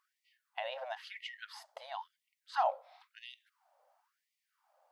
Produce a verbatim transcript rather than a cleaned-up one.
and even the future of steel. So,